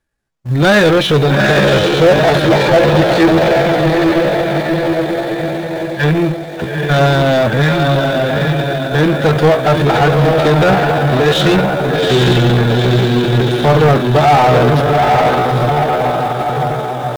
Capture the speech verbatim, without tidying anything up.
لا يا باشا، ده انت مش واقف لحد كده. انت انت انت توقف لحد كده ماشي، تتفرج بقى على